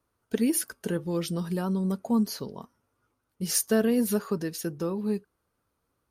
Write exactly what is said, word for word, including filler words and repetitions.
Пріск тривожно глянув на консула, й старий заходився довго й